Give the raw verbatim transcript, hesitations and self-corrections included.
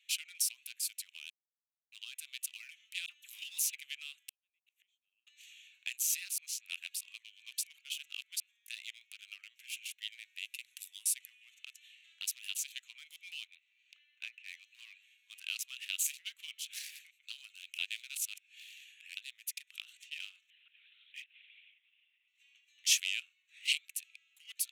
Schönen Sonntag zu dir allen. Heute mit Olympia-Bronzegewinner. Ein sehr süßes Nachheims, aber uns noch mehr schön abmüssen, der eben bei den Olympischen Spielen in Peking Bronze geholt hat. Erstmal herzlich willkommen, guten Morgen. Danke, guten Morgen. Und erstmal herzlichen Glückwunsch. Nochmal ein Grad in meiner Zeit. Hat ihr mitgebracht hier? Schwer, hängt gut